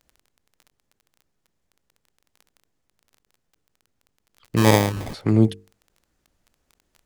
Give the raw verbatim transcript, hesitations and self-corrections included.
Nossa, muito